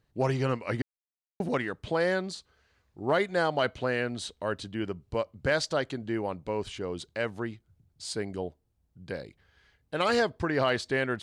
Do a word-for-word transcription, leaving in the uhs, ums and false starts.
What are you going to, are you gonna, what are your plans? Right now, my plans are to do the b- best I can do on both shows every single day. And I have pretty high standards